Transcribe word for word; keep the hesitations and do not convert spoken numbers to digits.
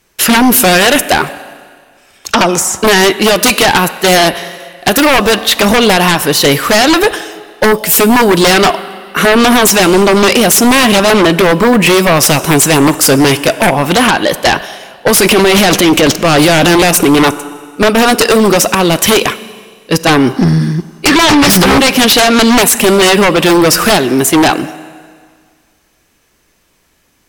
framföra detta. Alls. Nej, jag tycker att, eh, att Robert ska hålla det här för sig själv, och förmodligen han och hans vän, om de är så nära vänner, då borde det ju vara så att hans vän också märker av det här lite. Och så kan man ju helt enkelt bara göra den lösningen att man behöver inte umgås alla tre, utan mm. ibland måste man det kanske, men mest kan Robert umgås själv med sin vän.